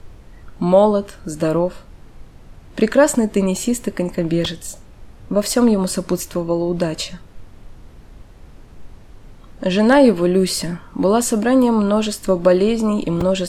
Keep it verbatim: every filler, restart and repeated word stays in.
Молод, здоров. Прекрасный теннисист и конькобежец. Во всем ему сопутствовала удача. Жена его, Люся, была собранием множества болезней и множества